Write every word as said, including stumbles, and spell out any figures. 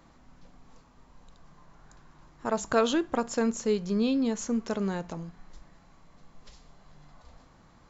расскажи процент соединения с интернетом